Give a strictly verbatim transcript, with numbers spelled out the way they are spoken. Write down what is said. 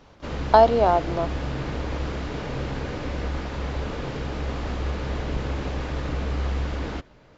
ариадна